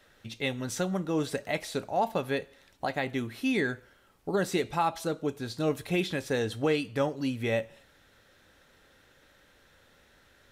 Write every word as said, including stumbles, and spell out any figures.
And when someone goes to exit off of it, like I do here, we're going to see it pops up with this notification that says, wait, don't leave yet.